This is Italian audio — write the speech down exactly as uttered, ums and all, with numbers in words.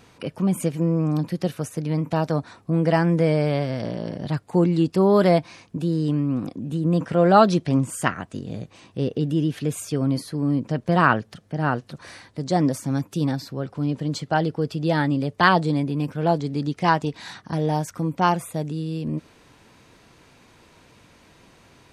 È come se mh, Twitter fosse diventato un grande raccoglitore di, mh, di necrologi pensati e, e, e di riflessioni su, peraltro, peraltro, leggendo stamattina su alcuni principali quotidiani le pagine di necrologi dedicati alla scomparsa di